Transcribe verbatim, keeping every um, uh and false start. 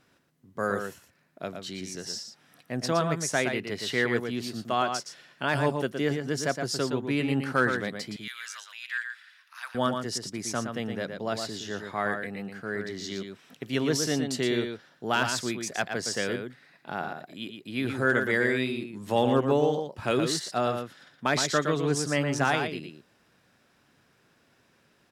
birth of, of Jesus. Jesus. And so, and so I'm excited to share with you some thoughts, and I hope that this, this episode will be an encouragement to you as a leader. I want this to be something that blesses your heart and encourages you. If you listen to last week's episode, uh, you, you heard a very vulnerable post of my struggles with some anxiety.